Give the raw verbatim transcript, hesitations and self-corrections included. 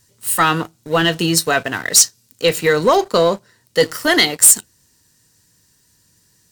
from one of these webinars. If you're local, the clinics